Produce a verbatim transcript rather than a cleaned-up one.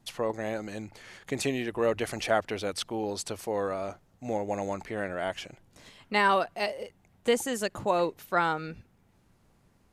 program and continue to grow different chapters at schools to for uh, more one-on-one peer interaction. Now, uh, this is a quote from